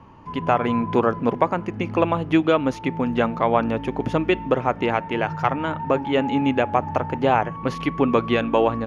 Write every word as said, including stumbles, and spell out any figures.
Kita-ring turret merupakan titik lemah juga meskipun jangkauannya cukup sempit. Berhati-hatilah karena bagian ini dapat terkejar. Meskipun bagian bawahnya